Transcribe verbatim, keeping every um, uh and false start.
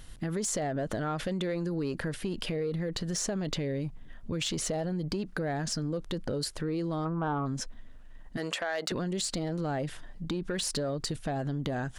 Every Sabbath, and often during the week, her feet carried her to the cemetery, where she sat in the deep grass and looked at those three long mounds, and tried to understand life, deeper still to fathom death.